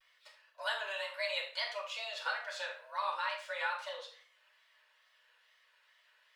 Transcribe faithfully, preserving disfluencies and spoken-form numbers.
Limited ingredient dental chews, one hundred percent raw hide-free options.